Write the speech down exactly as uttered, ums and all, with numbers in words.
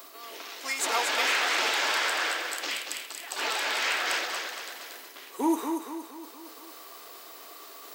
Please help me. Hoo hoo hoo hoo.